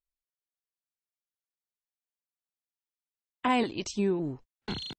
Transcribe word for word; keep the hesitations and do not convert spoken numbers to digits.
I'll eat you.